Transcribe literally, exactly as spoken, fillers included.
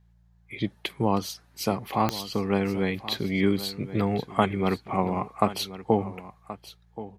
It was the first railway to use no animal power at all.